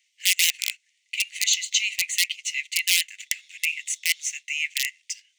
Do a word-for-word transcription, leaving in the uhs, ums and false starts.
Kingfisher's chief executive denied that the company had sponsored the event.